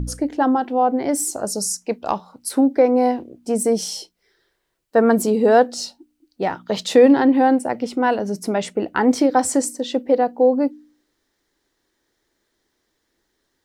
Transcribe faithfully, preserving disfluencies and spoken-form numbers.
ausgeklammert worden ist. Also es gibt auch Zugänge, die sich, wenn man sie hört, ja, recht schön anhören, sag ich mal. Also zum Beispiel antirassistische Pädagogik.